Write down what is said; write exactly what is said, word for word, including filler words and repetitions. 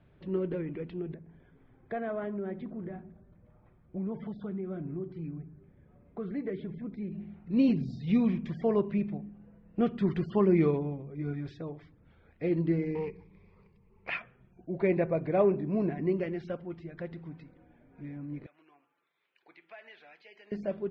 tinoda wendo tinoda kana vanhu vachikuda unofoswa nevanhu not iwe, because leadership futi needs you to follow people, not to, to follow your, your yourself. And uh, ukaenda pa ground munhu anenge ane support yakati kuti munyika muno kuti pane zvaachaita ne support